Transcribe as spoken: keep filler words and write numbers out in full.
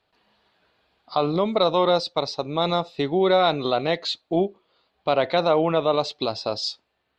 El nombre d'hores per setmana figura en l'annex u per a cada una de les places.